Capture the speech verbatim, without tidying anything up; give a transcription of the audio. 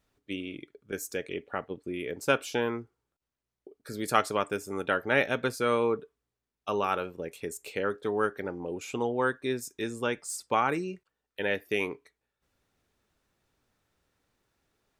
be this decade probably Inception, because we talked about this in the Dark Knight episode. A lot of like his character work and emotional work is is like spotty, and I think